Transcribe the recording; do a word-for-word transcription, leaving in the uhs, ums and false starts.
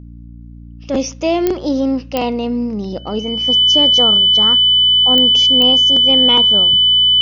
Does dim un gennym ni oedd yn ffitio Georgia, ond wnes i ddim meddwl.